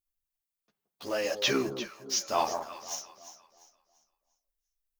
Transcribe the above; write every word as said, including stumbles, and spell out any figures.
Player two starts.